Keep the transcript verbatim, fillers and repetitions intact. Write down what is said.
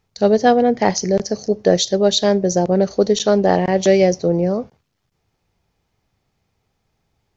تا بتوانند تحصیلات خوب داشته باشند به زبان خودشان در هر جایی از دنیا؟